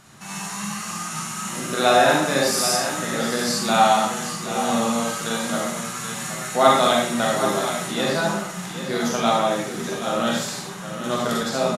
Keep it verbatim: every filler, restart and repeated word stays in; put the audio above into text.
Entre la de antes, creo que es la uno, dos, tres, la cuarta o la quinta curva. Y esa, que uso la graditud, no, es, no creo que sea